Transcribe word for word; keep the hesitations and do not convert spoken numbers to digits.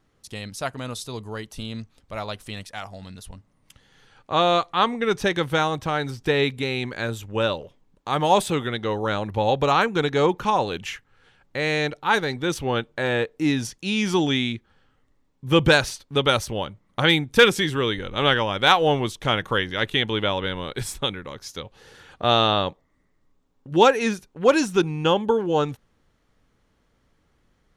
this game. Sacramento's still a great team, but I like Phoenix at home in this one. Uh, I'm going to take a Valentine's Day game as well. I'm also going to go round ball, but I'm going to go college. And I think this one uh, is easily the best the best one. I mean, Tennessee's really good. I'm not going to lie. That one was kind of crazy. I can't believe Alabama is the underdog still. Uh, what is what is the number one